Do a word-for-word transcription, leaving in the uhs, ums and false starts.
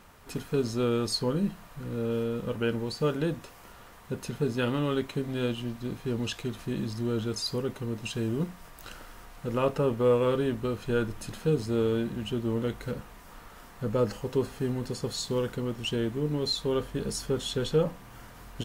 تلفاز سوني أربعين بوصة ليد. التلفاز يعمل ولكن يجد فيه مشكل في ازدواجات الصورة كما تشاهدون. هذا العطب غريب في هذا التلفاز، يوجد هناك بعض الخطوط في منتصف الصورة كما تشاهدون، والصورة في أسفل الشاشة